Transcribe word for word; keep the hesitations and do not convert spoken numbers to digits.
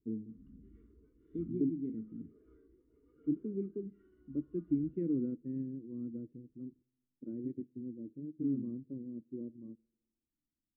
ये चीज़ें रहती हैं। बिल्कुल बिल्कुल, बच्चे तीन शेयर हो जाते हैं वहाँ जाके, मतलब प्राइवेट स्कूल में जाके। तो ये मानता हूँ आपकी बात, माफ